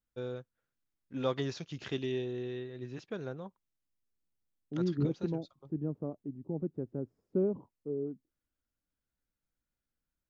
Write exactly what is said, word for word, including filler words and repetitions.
euh, l'organisation qui crée les, les espionnes, là, non? Un Oui, truc comme ça, si je me exactement, souviens pas. c'est bien ça. Et du coup, en fait, il y a sa sœur, euh,